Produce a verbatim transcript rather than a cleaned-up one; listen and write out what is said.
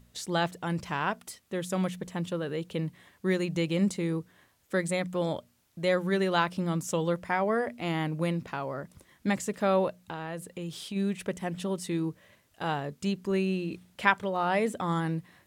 just left untapped. There's so much potential that they can really dig into. For example, they're really lacking on solar power and wind power. Mexico has a huge potential to uh, deeply capitalize on